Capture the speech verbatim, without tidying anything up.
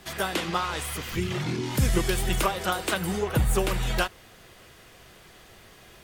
Deine Ma ist zufrieden. Du bist nicht weiter als ein Hurensohn.